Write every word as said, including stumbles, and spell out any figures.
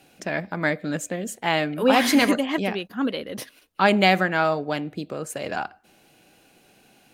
to our American listeners. Um, we I actually never. They have yeah, to be accommodated. I never know when people say that.